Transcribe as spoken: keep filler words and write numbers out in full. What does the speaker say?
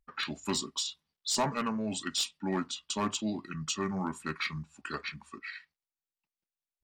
actual physics. Some animals exploit total internal reflection for catching fish.